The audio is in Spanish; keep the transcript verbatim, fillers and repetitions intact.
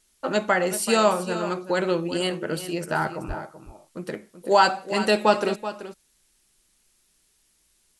me pareció, o sea, no me acuerdo bien, pero sí estaba como entre cuatro, entre cuatro.